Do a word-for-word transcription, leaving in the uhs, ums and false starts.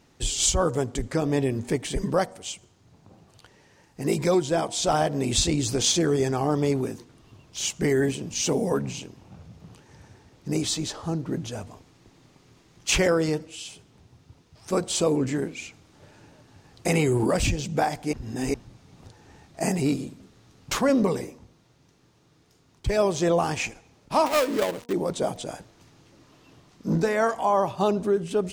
his servant to come in and fix him breakfast. And he goes outside and he sees the Syrian army with spears and swords. And, and he sees hundreds of them. Chariots, foot soldiers. And he rushes back in. And he, trembling, tells Elisha, "Ha, you ought to see what's outside. There are hundreds of